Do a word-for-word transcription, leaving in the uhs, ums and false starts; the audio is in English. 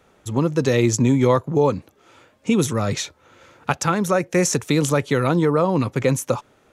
It was one of the days New York won. He was right. At times like this, it feels like you're on your own up against the